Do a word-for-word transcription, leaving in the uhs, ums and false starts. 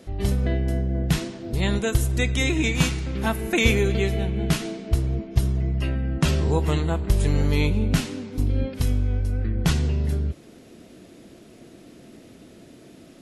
In the sticky heat, I feel you open up to me.